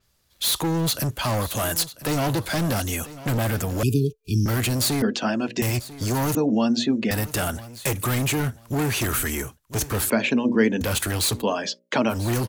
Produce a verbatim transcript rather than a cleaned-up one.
Schools and power plants, they all depend on you. No matter the weather, emergency, or time of day, you're the ones who get it done. At Grainger, we're here for you with professional-grade industrial supplies. Count on real